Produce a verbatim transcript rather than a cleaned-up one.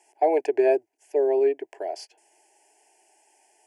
I went to bed thoroughly depressed.